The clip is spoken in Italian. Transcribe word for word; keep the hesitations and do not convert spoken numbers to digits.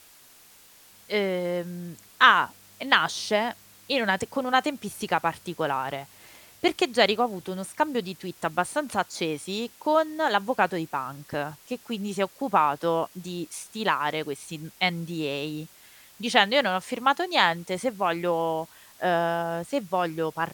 Ehm, ha nasce in una te con una tempistica particolare, perché Jericho ha avuto uno scambio di tweet abbastanza accesi con l'avvocato di Punk, che quindi si è occupato di stilare questi N D A, dicendo: "Io non ho firmato niente, se voglio, ehm, se voglio par